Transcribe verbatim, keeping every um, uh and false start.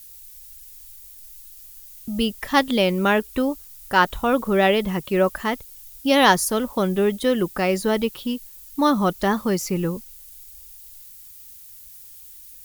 বিখ্যাত লেণ্ডমাৰ্কটো কাঠৰ ঘোঁৰাৰে ঢাকি ৰখাত ইয়াৰ আচল সৌন্দৰ্য লুকাই যোৱা দেখি মই হতাশ হৈছিলোঁ।